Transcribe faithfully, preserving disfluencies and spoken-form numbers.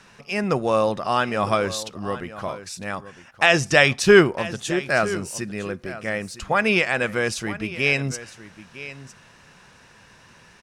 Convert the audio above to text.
In the world, I'm your host, Robbie Cox. Now, as day two of the two thousand Sydney Olympic Games twentieth anniversary begins,